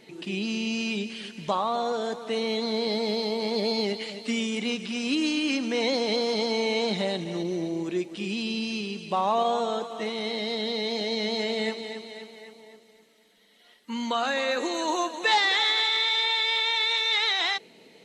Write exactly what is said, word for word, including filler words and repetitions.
की बातें तिरगी में है नूर की बातें, मैं हूँ